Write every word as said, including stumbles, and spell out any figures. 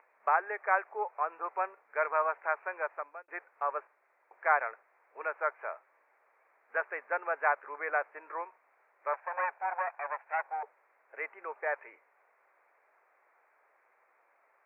बाल्यकालको अन्धोपन गर्भावस्थासँग सम्बन्धित अवस्थाको कारण हुन सक्छ, जस्तै जन्मजात रुबेला सिन्ड्रोम र समयपूर्व अवस्थाको रेटिनोप्याथी।